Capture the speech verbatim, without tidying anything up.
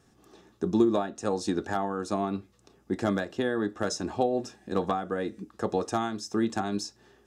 The blue light tells you the power is on. We come back here, we press and hold. It'll vibrate a couple of times, three times.